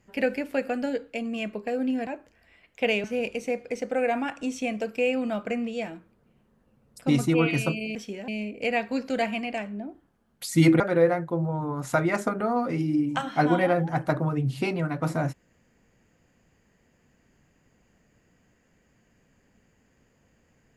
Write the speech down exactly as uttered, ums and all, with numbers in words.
Creo que fue cuando en mi época de universidad creo ese, ese, ese programa y siento que uno aprendía, Sí, como sí, porque son, que eh, era cultura general, ¿no? sí, pero, pero eran como, ¿sabías o no? Y algunas Ajá. eran hasta como de ingenio, una cosa así.